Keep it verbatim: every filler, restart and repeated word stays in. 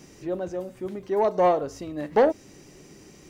Mas é um filme que eu adoro, assim, né? Bom...